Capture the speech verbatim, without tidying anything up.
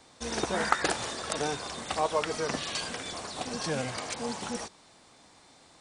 Hadi. Al bakalım.